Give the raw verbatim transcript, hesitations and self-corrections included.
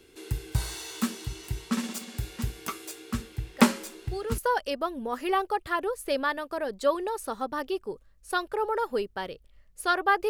ପୁରୁଷ ଏବଂ ମହିଳାଙ୍କ ଠାରୁ ସେମାନଙ୍କର ଯୌନ ସହଭାଗୀକୁ ସଂକ୍ରମଣ ହୋଇପାରେ, ସର୍ବାଧିକ